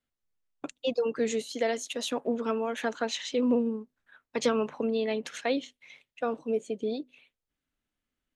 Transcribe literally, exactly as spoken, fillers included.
Et donc heu, je suis dans la situation où vraiment je suis en train de chercher mon on va dire mon premier nine to five, tu vois, mon premier C D I.